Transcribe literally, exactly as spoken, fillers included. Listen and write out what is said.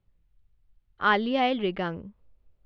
Ali Aye Ligang